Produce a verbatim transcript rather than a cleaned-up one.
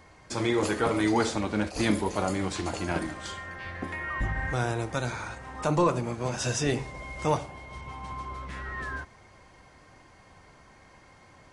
Amigos de carne y hueso, no tenés tiempo para amigos imaginarios. Bueno, para. Tampoco te me pongas así. Toma.